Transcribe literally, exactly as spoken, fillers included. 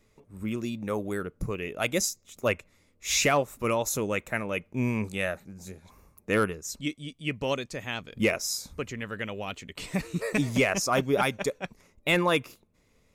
really know where to put it. I guess, like, shelf, but also, like, kind of like, mm, yeah, there it is. You, you you bought it to have it. Yes. But you're never going to watch it again. Yes. I, I, and, like,